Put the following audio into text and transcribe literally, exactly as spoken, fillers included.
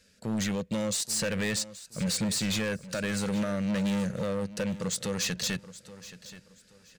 takovou životnost, servis a myslím si, že tady zrovna není uh, ten prostor šetřit.